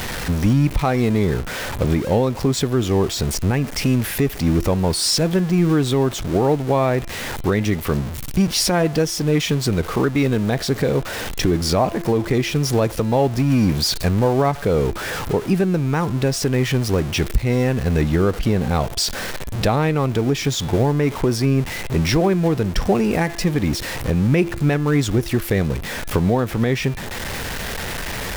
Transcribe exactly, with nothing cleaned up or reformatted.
the pioneer of the all-inclusive resort since nineteen fifty, with almost seventy resorts worldwide, ranging from beachside destinations in the Caribbean and Mexico to exotic locations like the Maldives and Morocco, or even the mountain destinations like Japan and the European Alps. Dine on delicious gourmet cuisine, enjoy more than twenty activities, and make memories with your family. For more information,